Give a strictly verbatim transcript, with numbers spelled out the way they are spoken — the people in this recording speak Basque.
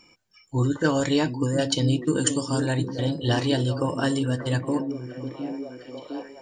Gurutze Gorriak kudeatzen ditu Eusko Jaurlaritzaren larrialdiko aldi baterako aurrekontuak.